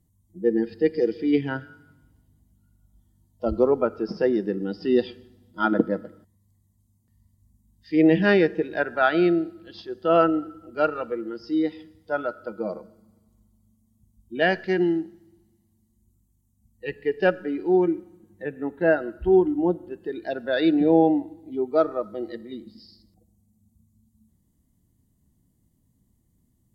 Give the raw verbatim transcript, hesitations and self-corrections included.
بنفتكر فيها تجربة السيد المسيح على الجبل. في نهاية الأربعين الشيطان جرب المسيح ثلاث تجارب، لكن الكتاب بيقول إنه كان طول مدة الأربعين يوم يجرب من إبليس.